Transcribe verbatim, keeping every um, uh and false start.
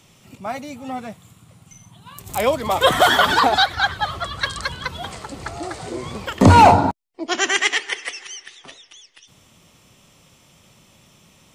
买地公好的。哎呦我的妈！